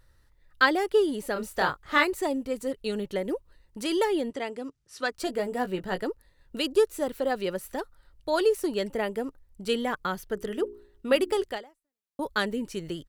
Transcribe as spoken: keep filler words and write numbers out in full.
అలాగే ఈ సంస్థ హ్యాండ్ శానిటైజర్ యూనిట్లను, జిల్లా యంత్రాంగం, స్వచ్ఛ గంగా విభాగం, విద్యుత్ సరఫరా వ్యవస్థ, పోలీసు యంత్రాంగం, జిల్లా ఆస్పత్రులు, మెడికల్ కళాశాలలకు అందించింది.